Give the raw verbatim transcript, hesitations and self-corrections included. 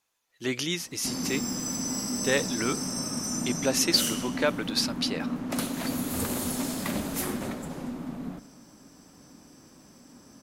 L'église est citée dès le et placée sous le vocable de saint Pierre.